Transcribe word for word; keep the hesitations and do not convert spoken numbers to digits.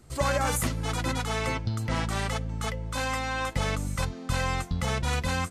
Flyers.